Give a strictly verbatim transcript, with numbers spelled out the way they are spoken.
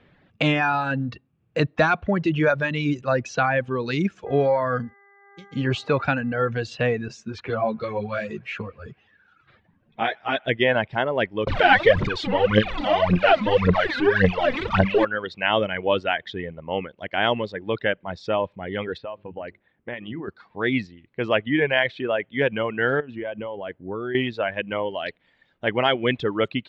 And at that point, did you have any like sigh of relief, or you're still kind of nervous? Hey, this this could all go away shortly. I, I again, I kind of like look back at this moment, um, that moment of my career, and like I'm more nervous now than I was actually in the moment. Like I almost like look at myself, my younger self, of like, man, you were crazy, because like you didn't actually like you had no nerves, you had no like worries. I had no like like when I went to rookie